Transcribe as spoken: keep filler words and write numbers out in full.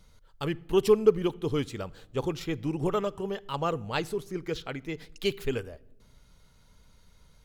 আমি প্রচণ্ড বিরক্ত হয়েছিলাম যখন সে দুর্ঘটনাক্রমে আমার মাইসোর সিল্কের শাড়িতে কেক ফেলে দেয়।